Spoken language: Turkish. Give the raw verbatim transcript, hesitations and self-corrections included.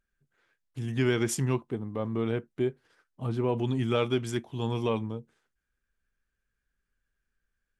Bilgi ve resim yok benim. Ben böyle hep bir acaba bunu ileride bize kullanırlar mı?